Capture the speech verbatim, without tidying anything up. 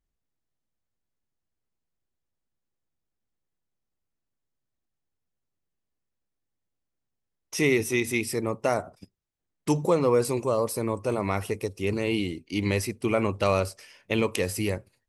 Sí, sí, sí, se nota. Tú cuando ves a un jugador se nota la magia que tiene y, y Messi tú la notabas en lo que hacía.